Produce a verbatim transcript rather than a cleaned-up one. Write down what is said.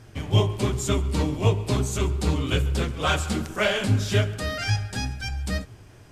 Whoop-woot-suku, whoop-woot-suku, lift a glass to friendship.